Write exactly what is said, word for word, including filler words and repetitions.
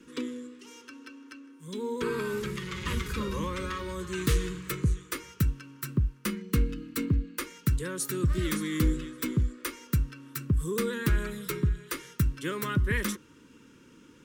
All I want is you, just to be with you. Ooh, yeah. You're my pet.